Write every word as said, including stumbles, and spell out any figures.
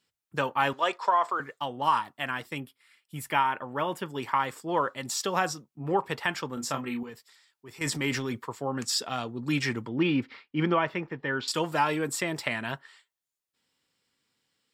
though I like Crawford a lot, and I think he's got a relatively high floor and still has more potential than somebody with with his major league performance uh, would lead you to believe, even though I think that there's still value in Santana.